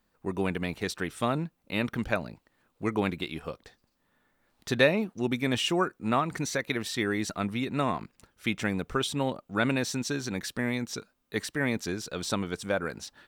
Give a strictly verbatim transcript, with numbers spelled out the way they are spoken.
We're going to make history fun and compelling. We're going to get you hooked. Today, we'll begin a short, non-consecutive series on Vietnam, featuring the personal reminiscences and experience, experiences of some of its veterans.